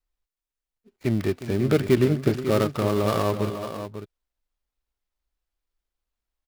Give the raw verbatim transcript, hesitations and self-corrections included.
Im Dezember gelingt es Caracalla aber,